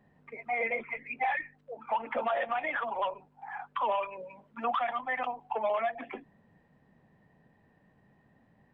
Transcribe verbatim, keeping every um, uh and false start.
tiene el eje final un poquito más de manejo con, con Lucas Romero como volante